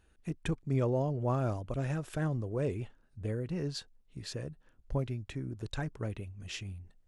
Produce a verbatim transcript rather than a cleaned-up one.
"It took me a long while, but I have found the way. There it is," he said, pointing to the typewriting machine.